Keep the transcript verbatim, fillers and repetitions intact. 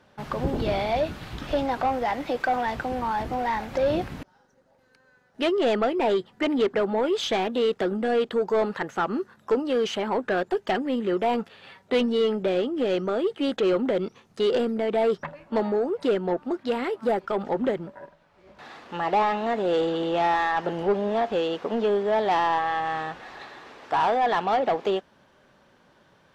Cũng dễ, khi nào con rảnh thì con lại con ngồi con làm tiếp. Với nghề mới này, doanh nghiệp đầu mối sẽ đi tận nơi thu gom thành phẩm, cũng như sẽ hỗ trợ tất cả nguyên liệu đan. Tuy nhiên, để nghề mới duy trì ổn định, chị em nơi đây mong muốn về một mức giá gia công ổn định. Mà đan thì à, bình quân thì cũng như là cỡ là mới đầu tiên.